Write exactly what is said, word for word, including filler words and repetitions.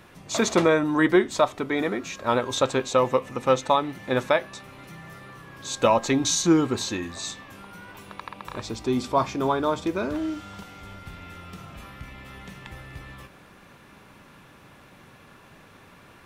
System then reboots after being imaged, and it will set itself up for the first time in effect. Starting services. S S D's flashing away nicely there.